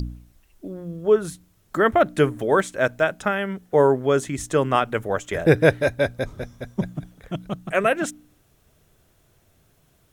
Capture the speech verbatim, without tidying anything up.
Was Grandpa divorced at that time, or was he still not divorced yet? And I just,